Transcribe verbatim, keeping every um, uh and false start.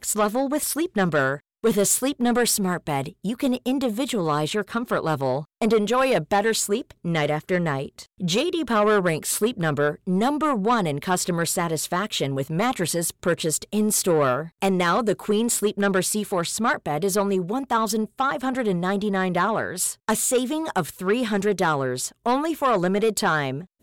next level with Sleep Number. With a Sleep Number smart bed, you can individualize your comfort level and enjoy a better sleep night after night. J D Power ranks Sleep Number number one in customer satisfaction with mattresses purchased in-store. And now the Queen Sleep Number C four smart bed is only one thousand five hundred ninety-nine dollars, a saving of three hundred dollars, only for a limited time.